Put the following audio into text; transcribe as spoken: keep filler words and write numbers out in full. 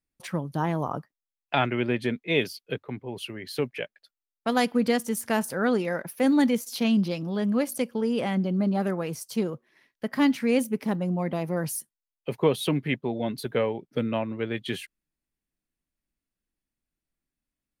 cultural dialogue. And religion is a compulsory subject. But like we just discussed earlier, Finland is changing linguistically and in many other ways too. The country is becoming more diverse. Of course, some people want to go the non-religious